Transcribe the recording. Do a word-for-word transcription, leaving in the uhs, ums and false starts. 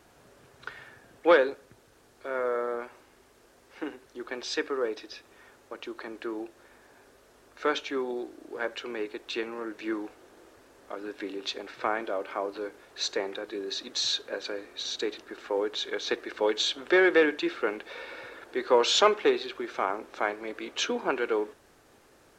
Well, uh, you can separate it, what you can do. First you have to make a general view of the village and find out how the standard is. It's, as I stated before, it's uh, said before, it's very, very different, because some places we found find maybe two hundred old